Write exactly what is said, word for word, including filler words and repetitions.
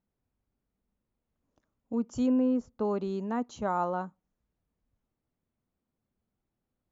утиные истории начало